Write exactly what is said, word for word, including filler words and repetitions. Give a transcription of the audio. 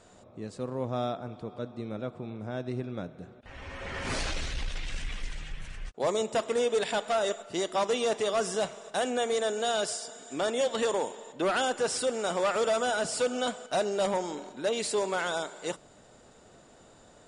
يسرها أن تقدم لكم هذه المادة. ومن تقليب الحقائق في قضية غزة أن من الناس من يظهر دعاة السنة وعلماء السنة أنهم ليسوا مع